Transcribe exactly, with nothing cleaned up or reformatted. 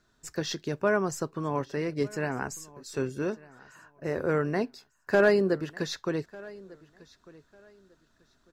kaşık yapar ama sapını ortaya getiremez sözü. Ee, örnek. Karayında bir kaşık kole